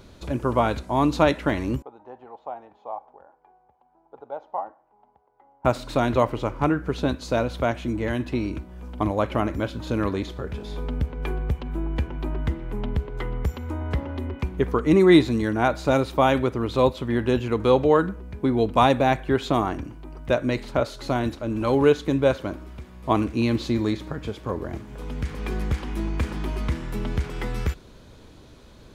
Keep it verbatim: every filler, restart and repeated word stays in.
and provides on-site training for the digital signage software. But the best part? Husk Signs offers a one hundred percent satisfaction guarantee on electronic message center lease purchase. If for any reason you're not satisfied with the results of your digital billboard, we will buy back your sign. That makes Husk Signs a no-risk investment on an E M C lease purchase program.